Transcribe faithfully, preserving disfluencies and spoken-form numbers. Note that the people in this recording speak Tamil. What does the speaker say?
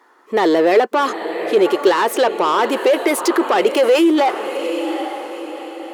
நல்ல வேளைப்பா, இன்னைக்கு கிளாஸ்ல பாதி பேர் டெஸ்டுக்கு படிக்கவே இல்லை.